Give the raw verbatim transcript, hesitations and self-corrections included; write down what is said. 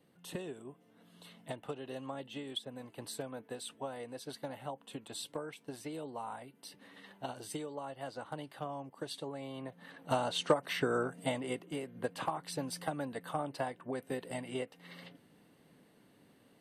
two and put it in my juice and then consume it this way. And this is going to help to disperse the zeolite. Uh, zeolite has a honeycomb crystalline uh, structure, and it, it the toxins come into contact with it, and it